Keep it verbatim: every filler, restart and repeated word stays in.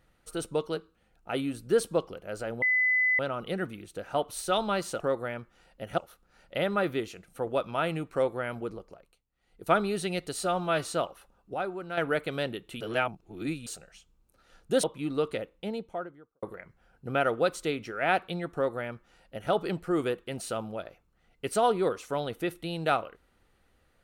this booklet. I used this booklet as I went on interviews to help sell my program and help and my vision for what my new program would look like. If I'm using it to sell myself, why wouldn't I recommend it to you listeners? This will help you look at any part of your program, no matter what stage you're at in your program, and help improve it in some way. It's all yours for only fifteen dollars.